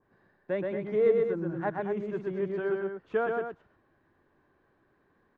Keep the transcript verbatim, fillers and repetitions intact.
Thank you, kids, and happy Easter to you too. Church.